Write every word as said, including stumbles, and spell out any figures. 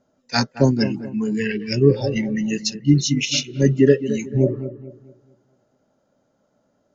utatangajwe ku mugaragaro. Hari ibimenyetso byinshi bishimangira iyi nkuru.